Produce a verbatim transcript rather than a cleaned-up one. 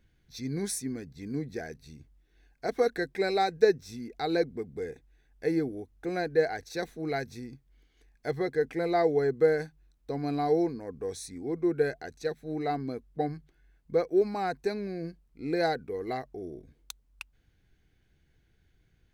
dzinu si me dzinu dzeadzi. Eƒe keklẽ la de dzi ale gbegbe eye wòklẽ ɖe atsiaƒu la dzi. Eƒe keklẽ la wɔe be tɔmelãwo nɔ ɖɔ si woɖo ɖe atsiaƒu la me kpɔm be womate ŋu léa ɖɔ la o.